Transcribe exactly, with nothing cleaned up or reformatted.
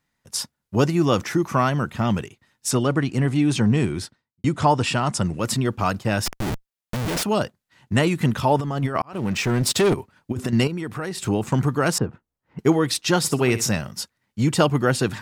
Whether you love true crime or comedy, celebrity interviews or news, you call the shots on what's in your podcast. Guess what? Now you can call them on your auto insurance too with the Name Your Price tool from Progressive. It works just the way it sounds. You tell Progressive